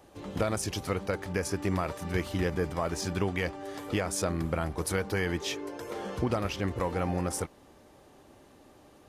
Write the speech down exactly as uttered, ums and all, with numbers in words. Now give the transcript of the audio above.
Danas je četvrtak, deseti mart dve hiljade dvadeset druge. Ja sam Branko Cvetojević. U današnjem programu na